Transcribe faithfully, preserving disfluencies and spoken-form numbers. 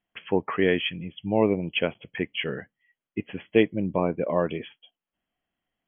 artful creation is more than just a picture, it's a statement by the artist.